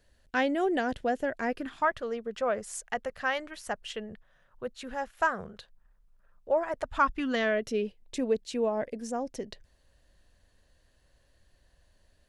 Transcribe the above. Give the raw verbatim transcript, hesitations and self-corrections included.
I know not whether I can heartily rejoice at the kind reception which you have found, or at the popularity to which you are exalted.